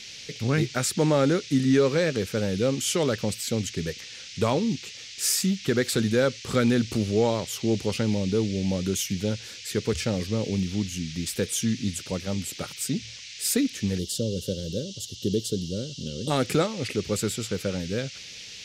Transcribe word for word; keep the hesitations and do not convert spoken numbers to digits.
Oui. Et à ce moment-là, il y aurait un référendum sur la Constitution du Québec. Donc, si Québec solidaire prenait le pouvoir, soit au prochain mandat ou au mandat suivant, s'il n'y a pas de changement au niveau du, des statuts et du programme du parti, c'est une élection référendaire, parce que Québec solidaire oui. enclenche le processus référendaire.